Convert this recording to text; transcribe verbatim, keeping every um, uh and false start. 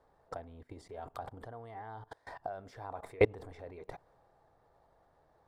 تقني في سياقات متنوعة، شارك في عدة مشاريع